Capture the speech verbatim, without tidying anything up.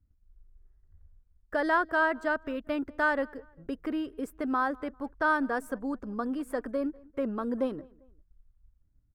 कलाकार जां पेटेंट धारक बिक्करी, इस्तेमाल ते भुगतान दा सबूत मंगी सकदे न ते मंगदे न।